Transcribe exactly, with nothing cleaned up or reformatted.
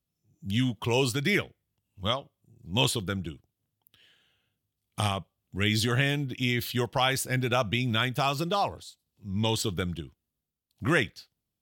you close the deal. Well, most of them do. Uh, raise your hand if your price ended up being nine thousand dollars. Most of them do. Great.